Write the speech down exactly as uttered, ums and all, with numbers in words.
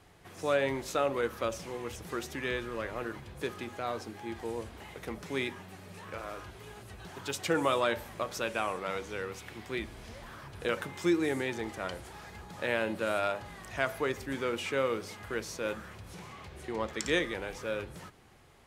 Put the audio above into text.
Playing Soundwave Festival, which the first two days were like one hundred fifty thousand people, a complete, uh, it just turned my life upside down when I was there. It was a complete, you know, completely amazing time. And uh, halfway through those shows, Chris said, "Do you want the gig?" And I said,